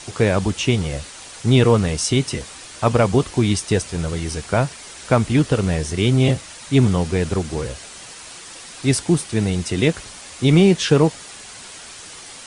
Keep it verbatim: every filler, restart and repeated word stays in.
обучение, нейронные сети, обработку естественного языка, компьютерное зрение и многое другое. Искусственный интеллект имеет широкий